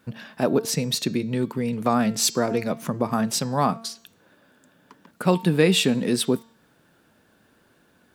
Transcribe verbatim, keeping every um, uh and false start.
at what seems to be new green vines sprouting up from behind some rocks. Cultivation is what